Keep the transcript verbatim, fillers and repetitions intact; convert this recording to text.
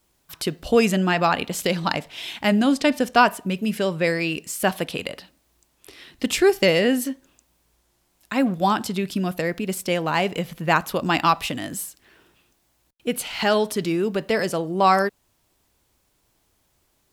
to poison my body to stay alive. And those types of thoughts make me feel very suffocated. The truth is, I want to do chemotherapy to stay alive if that's what my option is. It's hell to do, but there is a large